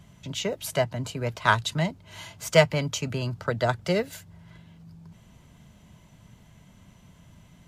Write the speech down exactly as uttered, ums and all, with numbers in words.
relationship, step into attachment, step into being productive.